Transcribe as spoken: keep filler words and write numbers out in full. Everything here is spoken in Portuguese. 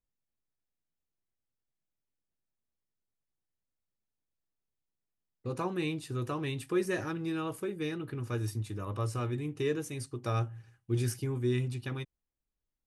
Totalmente, totalmente. Pois é, a menina ela foi vendo que não fazia sentido. Ela passou a vida inteira sem escutar o disquinho verde que a mãe.